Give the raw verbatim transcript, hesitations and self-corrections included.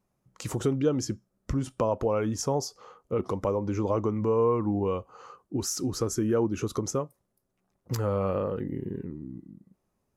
qui fonctionnent bien, mais c'est plus par rapport à la licence, euh, comme par exemple des jeux Dragon Ball ou, euh, ou, ou Saint Seiya ou des choses comme ça. Euh,